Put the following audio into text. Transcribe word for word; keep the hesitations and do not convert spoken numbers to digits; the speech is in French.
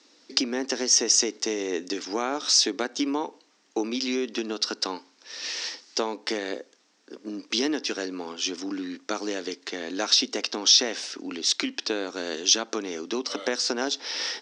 Ce qui m'intéressait, c'était de voir ce bâtiment au milieu de notre temps. Donc, euh, bien naturellement, j'ai voulu parler avec euh, l'architecte en chef ou le sculpteur euh, japonais ou d'autres personnages